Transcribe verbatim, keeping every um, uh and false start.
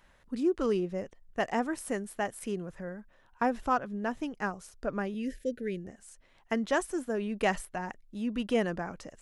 Would you believe it, that ever since that scene with her, I've thought of nothing else but my youthful greenness, and just as though you guessed that, you begin about it.